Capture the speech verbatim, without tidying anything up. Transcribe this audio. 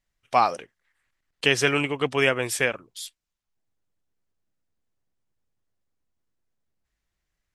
padre, que es el único que podía vencerlos.